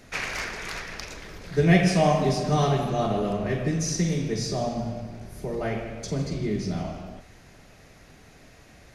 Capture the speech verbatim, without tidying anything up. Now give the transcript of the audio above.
The next song is God and God Alone. I've been singing this song for like twenty years now.